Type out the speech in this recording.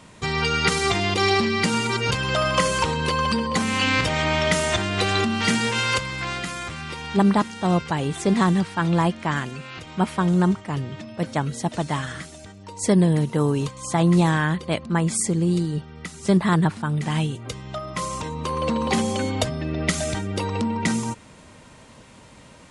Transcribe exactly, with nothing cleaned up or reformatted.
ลำดับต่อไปเส้นทางฟังรายการมาฟังน้ำกันประจำสัปดาห์เสนอโดยไซญาและไมซุลีเส้นทางฟังได้